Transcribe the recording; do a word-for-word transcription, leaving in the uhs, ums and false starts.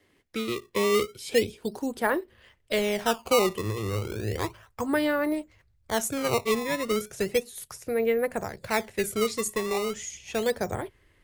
bir e, şey hukuken e, hakkı olduğunu inanılıyor. Ama yani aslında o embriyo dediğimiz kısım, fetüs kısmına gelene kadar, kalp ve sinir sistemi oluşana kadar